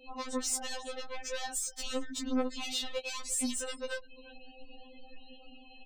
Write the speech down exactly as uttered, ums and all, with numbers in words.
Alter style address, date to location, season.